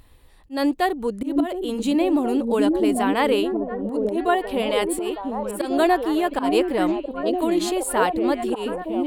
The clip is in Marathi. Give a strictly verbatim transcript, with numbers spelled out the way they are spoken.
नंतर बुद्धिबळ इंजिने म्हणून ओळखले जाणारे बुद्धिबळ खेळण्याचे संगणकीय कार्यक्रम एकोणीसशे साठ मध्ये